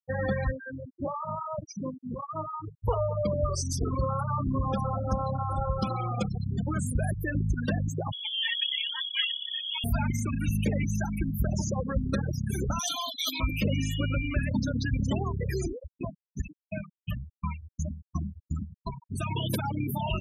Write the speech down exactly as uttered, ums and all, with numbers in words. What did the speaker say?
Respect and selection. Facts of this case, I confess I repress. I argue my case with a man judging talk. Double value all